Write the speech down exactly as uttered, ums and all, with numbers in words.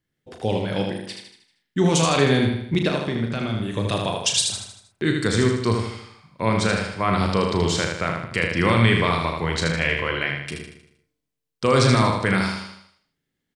Kolme opit. Juho Saarinen, mitä opimme tämän viikon tapauksesta? Ykkösjuttu on se vanha totuus, että ketju on niin vahva kuin sen heikoin lenkki. Toisena oppina